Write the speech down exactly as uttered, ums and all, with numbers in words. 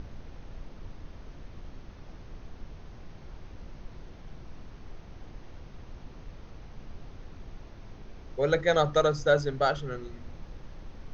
بقول لك انا هضطر استأذن بقى عشان